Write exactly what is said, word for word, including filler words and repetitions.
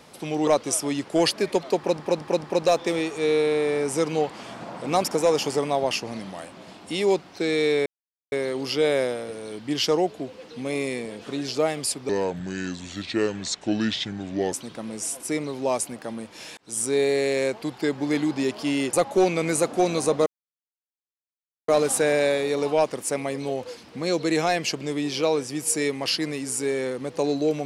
Тому брати свої кошти, тобто продати зерно. Нам сказали, що зерна вашого немає. І от вже більше року ми приїжджаємо сюди. Ми зустрічаємося з колишніми власниками, з цими власниками. Тут були люди, які законно, незаконно забирали цей елеватор, це майно. Ми оберігаємо, щоб не виїжджали звідси машини із металоломом.